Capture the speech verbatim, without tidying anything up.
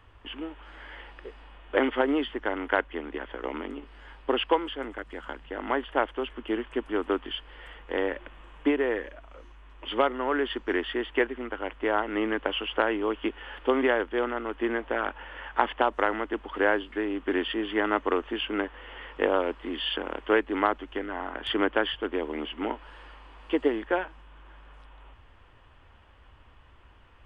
εμφανίστηκαν κάποιοι ενδιαφερόμενοι, προσκόμισαν κάποια χαρτιά. Μάλιστα αυτός που κηρύχθηκε πλειοδότης ε, πήρε, σβάρνω όλες οι υπηρεσίες και έδειχνε τα χαρτιά αν είναι τα σωστά ή όχι. Τον διαβέβαιωναν ότι είναι τα, αυτά πράγματα που χρειάζονται οι υπηρεσίες για να προωθήσουν ε, τις, το αίτημά του και να συμμετάσχει στο διαγωνισμό. Και τελικά